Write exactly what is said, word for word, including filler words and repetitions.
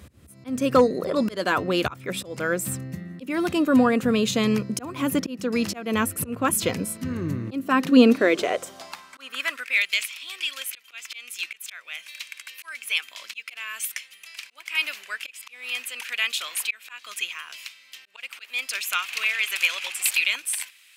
and take a little bit of that weight off your shoulders. If you're looking for more information, don't hesitate to reach out and ask some questions. Hmm. In fact, we encourage it. We've even prepared this handy list of questions you could start with. For example, you could ask, what kind of work experience and credentials do your faculty have? What equipment or software is available to students?